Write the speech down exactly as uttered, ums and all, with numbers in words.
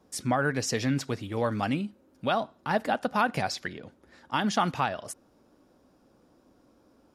Smarter decisions with your money? Well, I've got the podcast for you. I'm Sean Pyles.